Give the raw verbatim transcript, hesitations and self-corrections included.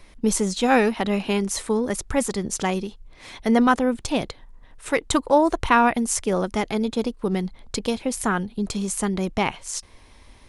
Missus Joe had her hands full as President's lady and the mother of Ted, for it took all the power and skill of that energetic woman to get her son into his Sunday best.